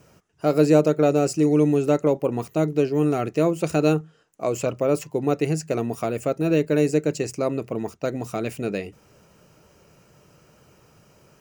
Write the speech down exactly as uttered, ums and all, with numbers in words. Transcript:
هغه زیاته کړه د اصلي علومو زده کړه او پرمختګ د ژوند له اړتیاو څخه ده او سرپرست حکومت هیڅ کله مخالفت نه دی کړی ځکه چې اسلام د پرمختګ مخالف نه دی.